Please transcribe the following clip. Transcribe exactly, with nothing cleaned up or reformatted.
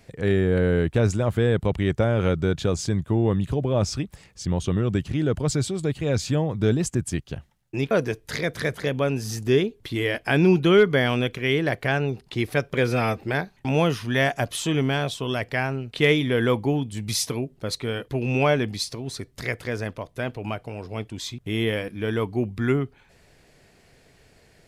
Et euh, Cazelet, en fait, propriétaire de Chelsea and Co microbrasserie. Simon Saumur décrit le processus de création de l'esthétique. Nicolas a de très, très, très bonnes idées. Puis euh, à nous deux, ben, on a créé la canne qui est faite présentement. Moi, je voulais absolument sur la canne qu'il y ait le logo du bistrot. Parce que pour moi, le bistrot, c'est très, très important. Pour ma conjointe aussi. Et euh, le logo bleu.